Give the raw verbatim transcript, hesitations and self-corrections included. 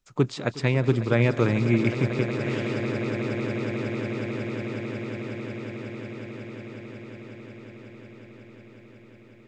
तो कुछ अच्छाइयाँ कुछ बुराइयां तो रहेंगी।